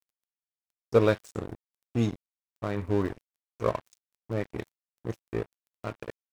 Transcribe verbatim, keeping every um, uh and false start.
Dyletswydd, du, faen hwyr, dros, megis, milltir, adeg